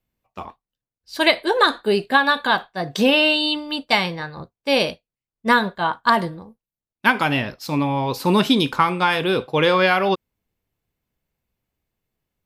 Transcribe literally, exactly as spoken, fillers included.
た。それうまくいかなかった原因みたいなのってなんかあるの？なんかね、その、その日に考えるこれをやろう